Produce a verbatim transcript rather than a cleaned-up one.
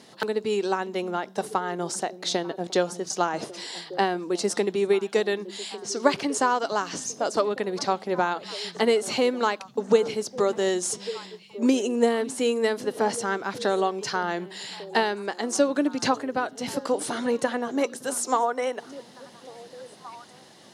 I'm going to be landing like the final section of Joseph's life, um, which is going to be really good. And it's reconciled at last. That's what we're going to be talking about. And it's him like with his brothers, meeting them, seeing them for the first time after a long time. Um, and so we're going to be talking about difficult family dynamics this morning.